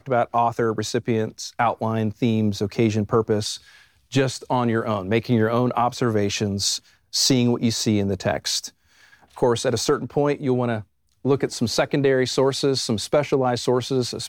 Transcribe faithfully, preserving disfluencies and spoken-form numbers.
about author, recipients, outline, themes, occasion, purpose, just on your own, making your own observations, seeing what you see in the text. Of course, at a certain point, you'll want to look at some secondary sources, some specialized sources,